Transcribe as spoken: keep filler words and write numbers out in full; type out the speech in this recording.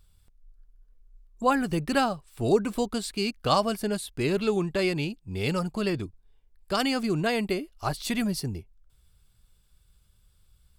వాళ్ళ దగ్గర ఫోర్డ్ ఫోకస్కి కావలసిన స్పేర్లు ఉంటాయని నేను అనుకోలేదు, కానీ అవి ఉన్నాయంటే ఆశ్చర్యమేసింది.